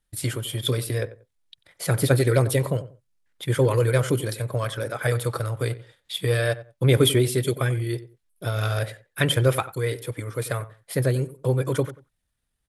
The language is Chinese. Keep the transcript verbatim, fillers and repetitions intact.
技术去做一些像计算机流量的监控，比如说网络流量数据的监控啊之类的。还有就可能会学，我们也会学一些就关于呃安全的法规，就比如说像现在英欧美欧洲